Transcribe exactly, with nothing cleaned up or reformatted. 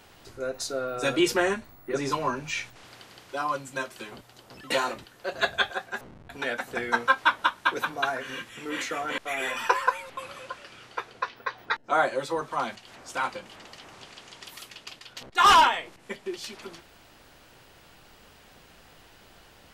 That's, uh... Is that Beastman? Because yep. he's orange. That one's Nepthu. You got him. Nepthu. With my Mutron Prime. Alright, there's Horde Prime. Stop him. Die! Shoot them.